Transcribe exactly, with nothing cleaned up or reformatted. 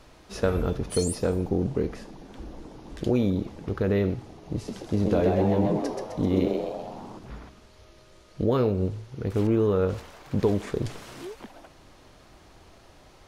seven out of twenty-seven gold bricks. Wee, look at him. He's, he's diving in. Yeah. Wow, like a real uh, dolphin.